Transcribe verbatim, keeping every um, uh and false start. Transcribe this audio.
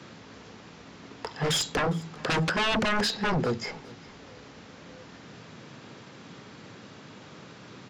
А что? Какая должна быть?